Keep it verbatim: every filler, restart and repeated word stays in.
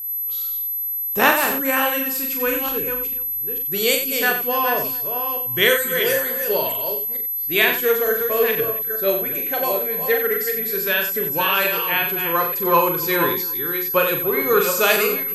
That's the reality of the situation. The Yankees have flaws. Very glaring flaws. The Astros are exposing them. So we can come up with different excuses as to why the Astros are up two oh in the series. But if we were citing